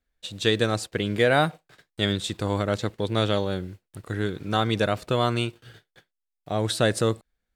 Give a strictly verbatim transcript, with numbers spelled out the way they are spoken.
Jadena Springera. Neviem, či toho hráča poznáš, ale akože námi draftovaný. A už sa aj celkom